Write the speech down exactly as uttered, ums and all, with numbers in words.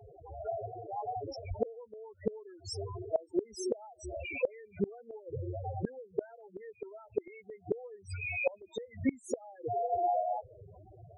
Four more quarters as Lee Scott and Glenwood doing battle here throughout the evening. Boys on the J V side.